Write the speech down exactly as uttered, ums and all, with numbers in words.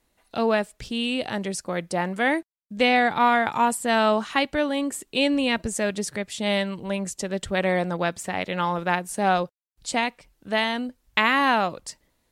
O F P underscore Denver. There are also hyperlinks in the episode description, links to the Twitter and the website and all of that. So check them out.